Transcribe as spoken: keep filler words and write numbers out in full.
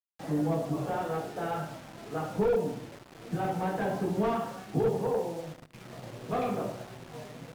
Semua buta rata lakum dalam mata semua bohong. Faham tak?